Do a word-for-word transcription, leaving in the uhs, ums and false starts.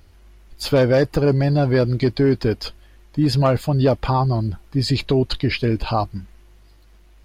Zwei weitere Männer werden getötet, diesmal von Japanern, die sich totgestellt haben.